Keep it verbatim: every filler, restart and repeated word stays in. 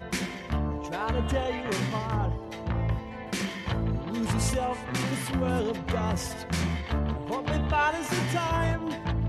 Try to tear you apart. Lose yourself in the swirl of dust. Hope it finds the time